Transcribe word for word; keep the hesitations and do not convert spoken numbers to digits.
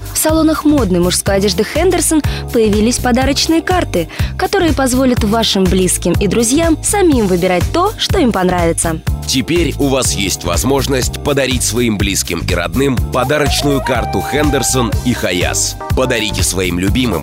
В салонах модной мужской одежды Хендерсон появились подарочные карты, которые позволят вашим близким и друзьям самим выбирать то, что им понравится. Теперь у вас есть возможность подарить своим близким и родным подарочную карту Хендерсон и Хайас. Подарите своим любимым